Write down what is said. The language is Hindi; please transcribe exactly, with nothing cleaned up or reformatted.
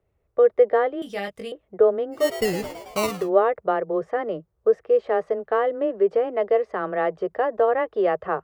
पुर्तगाली यात्री डोमिंगो पीज़ और डुआर्ट बारबोसा ने उसके शासनकाल में विजयनगर साम्राज्य का दौरा किया था।